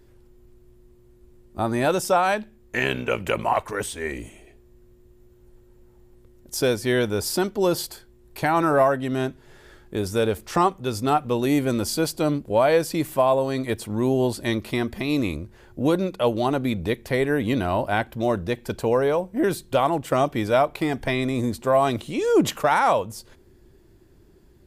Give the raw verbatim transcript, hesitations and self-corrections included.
On the other side, end of democracy. It says here, the simplest counter-argument is that if Trump does not believe in the system, why is he following its rules and campaigning? Wouldn't a wannabe dictator, you know, act more dictatorial? Here's Donald Trump. He's out campaigning. He's drawing huge crowds.